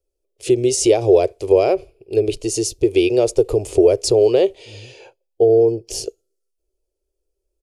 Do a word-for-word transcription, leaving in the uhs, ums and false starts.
für mich sehr hart war, nämlich dieses Bewegen aus der Komfortzone. Mhm. Und